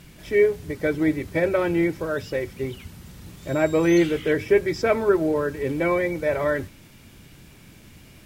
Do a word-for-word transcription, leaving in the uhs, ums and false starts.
You because we depend on you for our safety, and I believe that there should be some reward in knowing that our